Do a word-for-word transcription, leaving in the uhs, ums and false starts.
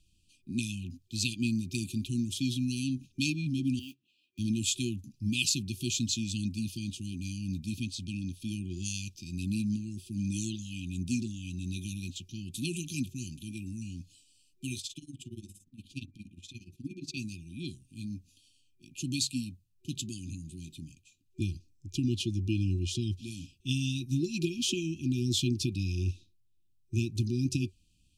Now, does that mean that they can turn their season around? Maybe, maybe not. I mean, there's still massive deficiencies on defense right now, and the defense has been on the field a lot, and they need more from the O-line and D-line than they got against the Colts. And there's all kinds of problems, don't get it wrong. But it starts with, you can't beat yourself. And we've been saying that all year. And Trubisky puts the ball in harm's way too much. Yeah, too much of the beating of yourself. Yeah. Uh, the league also announcing today that Devontae